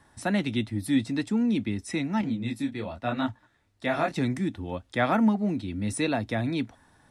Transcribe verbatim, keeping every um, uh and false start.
산에디게 뒤주 진짜 중립의 최강이 내주배 왔다나 갸가 정규도 갸가 먹은게 메셀라 강이